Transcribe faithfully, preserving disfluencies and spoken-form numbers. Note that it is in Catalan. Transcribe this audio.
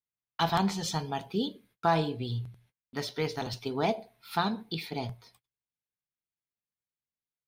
Abans de Sant Martí, pa i vi; després de l'estiuet, fam i fred.